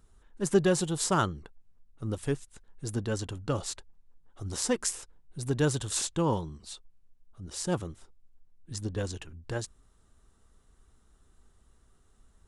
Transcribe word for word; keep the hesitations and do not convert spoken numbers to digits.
is the desert of sand, and the fifth is the desert of dust, and the sixth is the desert of stones, and the seventh is the desert of des-